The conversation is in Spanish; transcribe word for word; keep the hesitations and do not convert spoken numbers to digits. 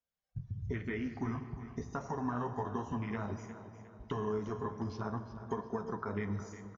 El vehículo está formado por dos unidades, todo ello propulsado por cuatro cadenas.